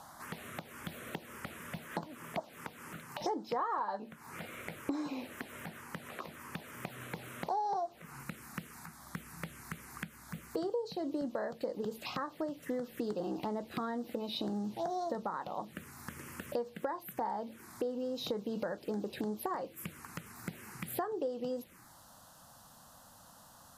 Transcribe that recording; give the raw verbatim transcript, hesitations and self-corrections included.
Good job. Baby should be burped at least halfway through feeding and upon finishing the bottle. If breastfed, baby should be burped in between sides. Some babies